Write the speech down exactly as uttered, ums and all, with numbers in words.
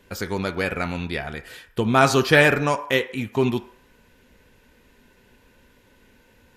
la seconda guerra mondiale. Tommaso Cerno è il conduttore